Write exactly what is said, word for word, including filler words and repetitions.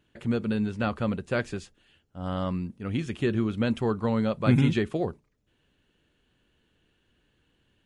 commitment and is now coming to Texas. Um, you know, he's a kid who was mentored growing up by mm-hmm. T J Ford.